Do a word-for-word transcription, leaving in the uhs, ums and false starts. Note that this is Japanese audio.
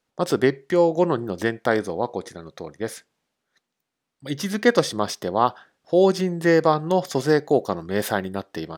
まず別表 ごのに の全体像はこちらの通りです。位置づけとしましては、法人税版の租税効果の明細になっていま